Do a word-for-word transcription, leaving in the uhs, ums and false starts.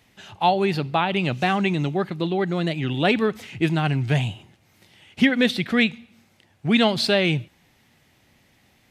Always abiding, abounding in the work of the Lord, knowing that your labor is not in vain. Here at Misty Creek, we don't say,